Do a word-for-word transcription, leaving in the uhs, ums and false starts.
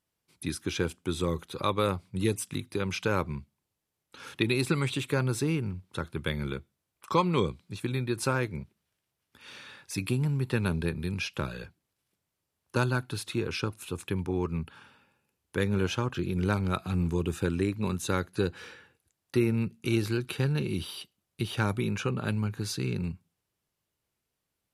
dies Geschäft besorgt, aber jetzt liegt er im Sterben. »Den Esel möchte ich gerne sehen«, sagte Bengele. »Komm nur, ich will ihn dir zeigen.« Sie gingen miteinander in den Stall. Da lag das Tier erschöpft auf dem Boden. Bengele schaute ihn lange an, wurde verlegen und sagte, »Den Esel kenne ich, ich habe ihn schon einmal gesehen.«